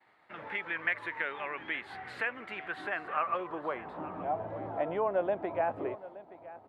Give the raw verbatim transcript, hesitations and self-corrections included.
People in Mexico are obese. seventy percent are overweight. Yeah. And you're an Olympic athlete.